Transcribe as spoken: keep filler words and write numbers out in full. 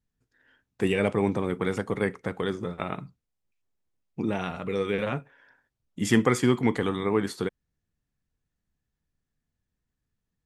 Te llega la pregunta, ¿no? De cuál es la correcta, cuál es la, la verdadera. Y siempre ha sido como que a lo largo de la historia